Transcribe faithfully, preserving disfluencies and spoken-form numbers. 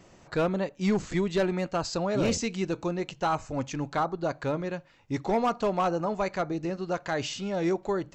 câmera e o fio de alimentação elétrica. E em seguida conectar a fonte no cabo da câmera, e como a tomada não vai caber dentro da caixinha, eu cortei